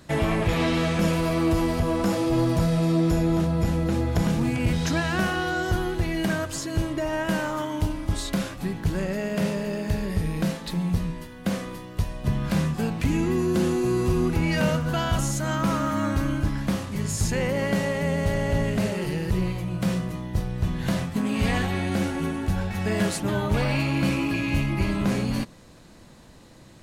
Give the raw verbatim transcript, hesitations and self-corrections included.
No way